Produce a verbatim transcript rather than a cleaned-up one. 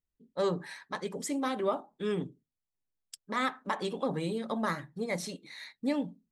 Ừ, bạn ấy cũng sinh ba đứa. Ừ, ba bạn ấy cũng ở với ông bà như nhà chị, nhưng